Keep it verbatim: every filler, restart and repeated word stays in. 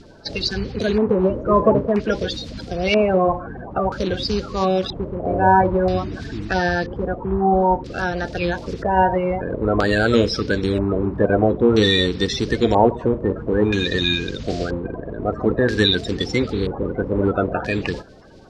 que son realmente, como por ejemplo, pues Zoe o, o que los hijos, Pico de Gallo, uh, Quiero Club, uh, Natalia Lafourcade. Una mañana nos sorprendió un, un terremoto de, de siete coma ocho, que fue el, el, como el, el más fuerte desde el ochenta y cinco, que fue murió tanta gente.